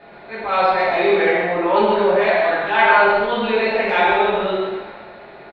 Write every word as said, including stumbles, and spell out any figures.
के पास है एलिमेंट वो नॉन जीरो है और क्या ट्रांसपोज लेने से डायगोनल बदल